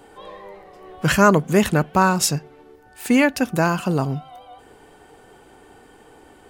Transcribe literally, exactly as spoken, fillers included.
We gaan op weg naar Pasen, veertig dagen lang.